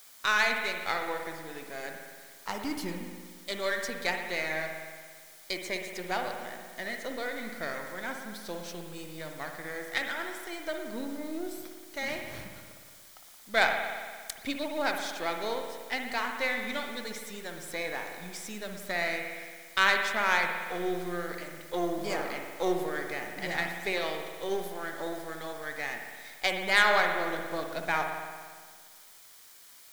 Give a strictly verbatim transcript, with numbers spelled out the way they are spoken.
I think our work is really good. I do too. In order to get there, it takes development, and it's a learning curve. We're not some social media marketers, and honestly, them gurus, okay? Bruh, people who have struggled and got there, you don't really see them say that. You see them say, I tried over and over yeah. and over again, and yeah. I failed over and over and over again. And now I wrote a book about